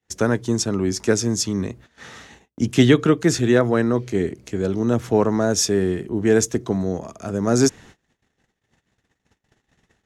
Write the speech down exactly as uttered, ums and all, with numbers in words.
están aquí en San Luis, que hacen cine, y que yo creo que sería bueno que, que de alguna forma se hubiera este como, además de